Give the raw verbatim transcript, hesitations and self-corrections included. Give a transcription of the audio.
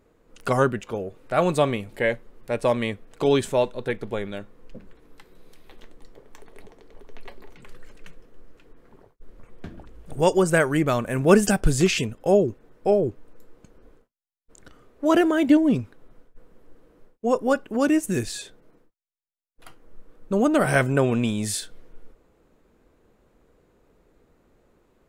Garbage goal. That one's on me, okay? That's on me. Goalie's fault. I'll take the blame there. What was that rebound? And what is that position? Oh, oh. What am I doing? What, what, what is this? No wonder I have no knees.